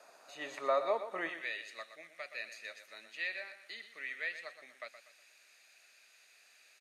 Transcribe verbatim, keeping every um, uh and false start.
El legislador prohibeix la competència estrangera i prohibeix la competència